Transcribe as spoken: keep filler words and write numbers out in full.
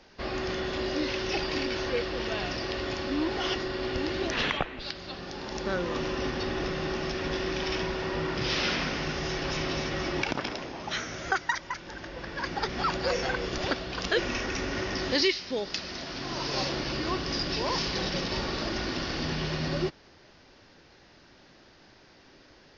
Very well. There's his foot. What?